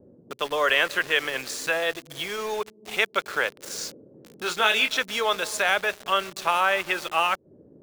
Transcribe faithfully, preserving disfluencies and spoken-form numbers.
But the Lord answered him and said, "You hypocrites! Does not each of you on the Sabbath untie his ox